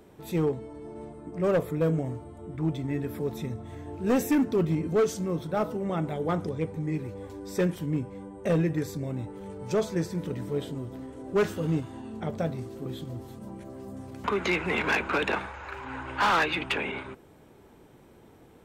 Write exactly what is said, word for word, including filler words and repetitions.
till Lord of Lemon do the needful thing. Listen to the voice note that woman that want to help Mary sent to me early this morning. Just listen to the voice note. Wait for me after the voice note. Good evening, my brother. How are you doing?